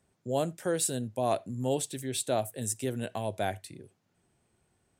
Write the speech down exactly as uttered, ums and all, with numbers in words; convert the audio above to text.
One person bought most of your stuff and has given it all back to you.